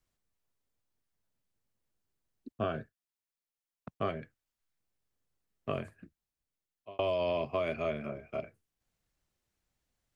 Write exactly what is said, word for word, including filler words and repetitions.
はい。はい。はい。ああ、はいはいはいはい。